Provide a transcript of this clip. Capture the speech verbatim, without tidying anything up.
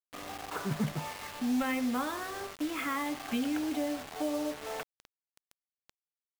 My mommy has beautiful